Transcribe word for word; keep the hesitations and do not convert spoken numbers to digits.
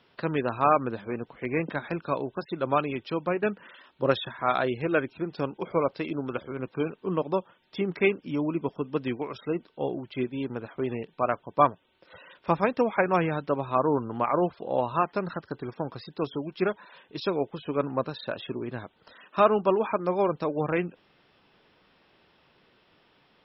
ka mid ahaa madaxweyne ku-xigeenka xilka uu kasii dhammaanayo Joe Biden, murashaxa ay Hillary Clinton u xulatay inuu madaxweyne u noqdo Tim Kaine iyo weliba khudbadii ugu cuslayd oo uu jeediyey madaxweyne Barack Obama. Faafahinta waxaa inoo haya haddaba Haruun Macruuf oo haatan khadka telefoonka si toos ugu jira isagoo ku sugan madasha shirweynaha. Haruun, bal waxaad naga warantaa ugu horreyn